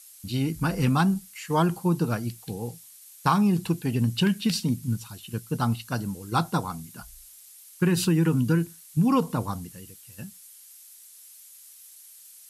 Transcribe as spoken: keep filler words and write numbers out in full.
에만 큐알코드가 있고 당일 투표지는 절취성이 있는 사실을 그 당시까지 몰랐다고 합니다. 그래서 여러분들 물었다고 합니다. 이렇게.